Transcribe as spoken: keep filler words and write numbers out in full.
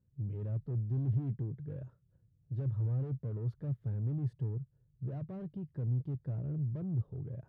मेरा तो दिल ही टूट गया जब हमारे पड़ोस का फैमिली स्टोर व्यापार की कमी के कारण बंद हो गया।